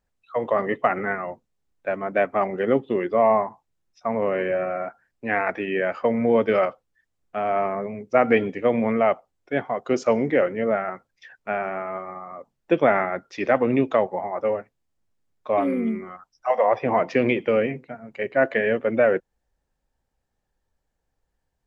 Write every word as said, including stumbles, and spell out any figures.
không còn cái khoản nào để mà đề phòng cái lúc rủi ro. Xong rồi ờ, nhà thì ờ, không mua được, ờ, gia đình thì không muốn lập, thế họ cứ sống kiểu như là à, tức là chỉ đáp ứng nhu cầu của họ thôi, còn Ừ. ờ, sau đó thì họ chưa nghĩ tới các cái các cái vấn đề về